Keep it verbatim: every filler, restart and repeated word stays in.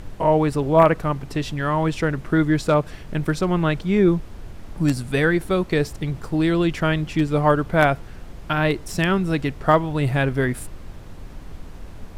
always a lot of competition. You're always trying to prove yourself. And for someone like you, who is very focused and clearly trying to choose the harder path, I, it sounds like it probably had a very